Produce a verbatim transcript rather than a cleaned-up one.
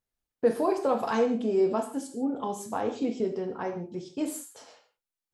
Bevor ich darauf eingehe, was das Unausweichliche denn eigentlich ist,